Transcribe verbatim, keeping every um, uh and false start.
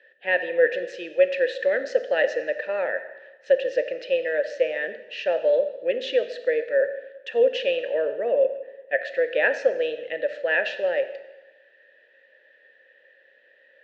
Have emergency winter storm supplies in the car, such as a container of sand, shovel, windshield scraper, tow chain or rope, extra gasoline, and a flashlight.